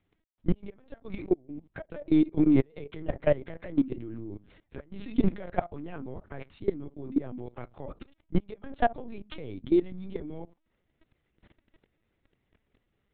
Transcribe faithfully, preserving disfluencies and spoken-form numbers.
Ningemeza kugi kata e ongere Kenya kai kaka nyinge dulu. Ranyisi gin kaka Onyango, Atieno, Odhiambo, Akoth. Nyinge machako gi K gin nyinge mo